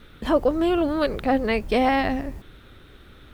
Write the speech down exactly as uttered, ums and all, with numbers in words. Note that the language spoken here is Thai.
เราก็ไม่รู้เหมือนกันนะแก